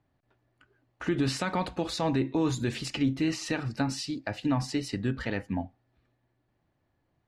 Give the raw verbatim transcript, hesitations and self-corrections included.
Plus de cinquante pour cent des hausses de fiscalité servent ainsi à financer ces deux prélèvements.